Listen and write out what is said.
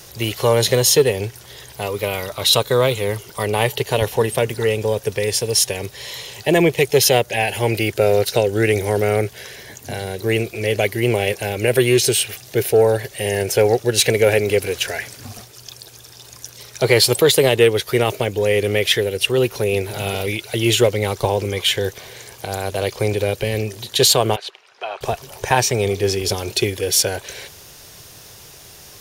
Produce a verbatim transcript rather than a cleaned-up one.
the clone is going to sit in. Uh, we got our, our sucker right here, our knife to cut our forty-five degree angle at the base of the stem, and then we picked this up at Home Depot. It's called Rooting Hormone, uh, green, made by Greenlight. I've um, never used this before, and so we're, we're just going to go ahead and give it a try. Okay, so the first thing I did was clean off my blade and make sure that it's really clean. Uh, I used rubbing alcohol to make sure uh, that I cleaned it up, and just so I'm not uh, passing any disease on to this uh,